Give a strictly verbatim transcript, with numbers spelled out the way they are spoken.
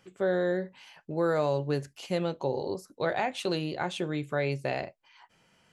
safer world with chemicals, or actually, I should rephrase that.